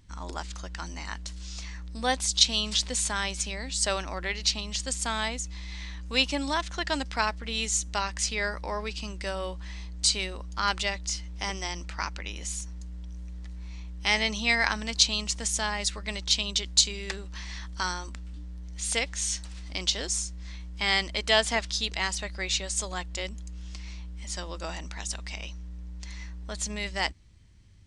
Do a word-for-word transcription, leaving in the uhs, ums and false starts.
I'll left click on that. Let's change the size here. So in order to change the size, we can left click on the properties box here, or we can go to object and then properties. And in here I'm going to change the size. We're going to change it to um, six inches, and it does have keep aspect ratio selected, so we'll go ahead and press OK. Let's move that